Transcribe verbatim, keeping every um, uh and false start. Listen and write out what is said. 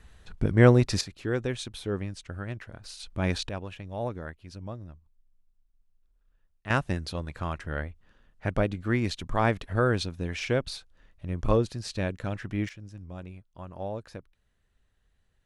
but merely to secure their subservience to her interests by establishing oligarchies among them. Athens, on the contrary, had by degrees deprived hers of their ships and imposed instead contributions in money on all except